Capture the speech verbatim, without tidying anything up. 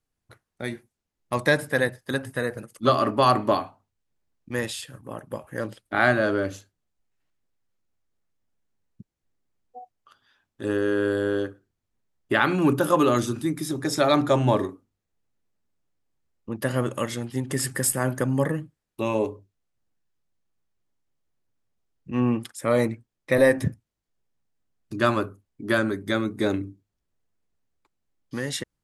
ايوه. او تلاتة تلاتة تلاتة تلاتة انا افتكرت. لا، أربعة أربعة. ماشي، أربعة أربعة، يلا. تعالى يا باشا. آه... يا عم، منتخب الأرجنتين كسب كأس العالم كام مرة؟ منتخب الأرجنتين كسب كأس العالم كام مرة؟ اه. امم ثواني، تلاتة. جامد جامد جامد جامد. ماشي.